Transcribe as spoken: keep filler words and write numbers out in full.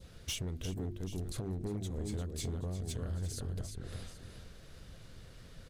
보시면 되고, 되고 성공은 저희 제작진과 제가 하겠습니다.